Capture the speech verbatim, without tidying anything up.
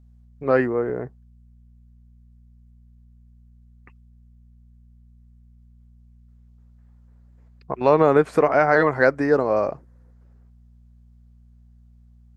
ايوه ايوه. والله انا نفسي اروح اي حاجه من الحاجات دي انا.